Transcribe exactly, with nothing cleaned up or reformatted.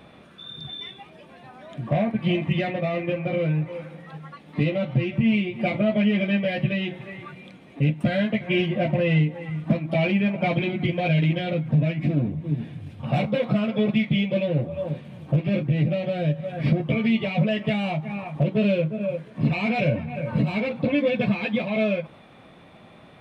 बहुत कीमती है मैदान के अंदर ते मैं बेनती करना भाजी अगले मैच लिए पैंठ की अपने पैंताली के मुकाबले भी टीम रेडी ने दवांशु हरदो खानपुर की टीम वालों उधर देखना मैं शूटर भी जाफले चा उधर सागर सागर तू भी कोई दिखा जौहर